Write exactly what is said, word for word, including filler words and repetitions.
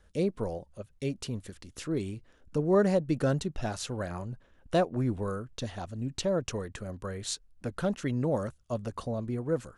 April of eighteen fifty-three, the word had begun to pass around that we were to have a new territory to embrace, the country north of the Columbia River.